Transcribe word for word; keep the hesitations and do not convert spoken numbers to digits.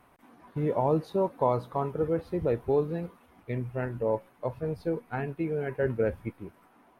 He also caused controversy by posing in front of offensive anti-United graffiti.